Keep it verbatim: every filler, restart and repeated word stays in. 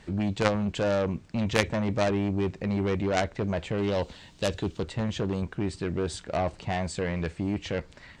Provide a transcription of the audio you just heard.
We don't um, inject anybody with any radioactive material that could potentially increase the risk of cancer in the future.